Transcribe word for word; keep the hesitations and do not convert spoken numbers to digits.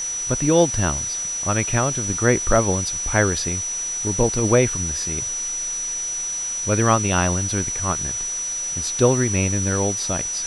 But the old towns, on account of the great prevalence of piracy, were built away from the sea, whether on the islands or the continent, and still remain in their old sites.